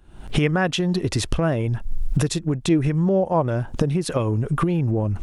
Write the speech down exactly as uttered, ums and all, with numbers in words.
He imagined, it is plain, that it would do him more honour than his own green one.